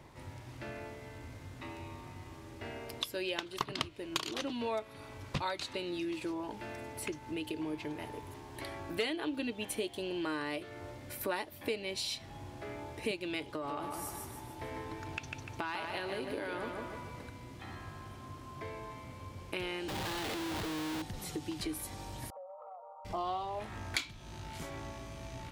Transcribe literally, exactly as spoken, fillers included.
So yeah, I'm just going to be putting a little more arch than usual to make it more dramatic. Then I'm going to be taking my Flat Finish Pigment Gloss by L A Girl, and I am going to be just all